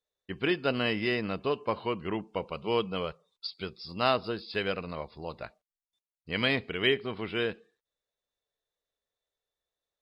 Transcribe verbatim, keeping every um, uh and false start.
и приданная ей на тот поход группа подводного спецназа Северного флота. И мы, привыкнув уже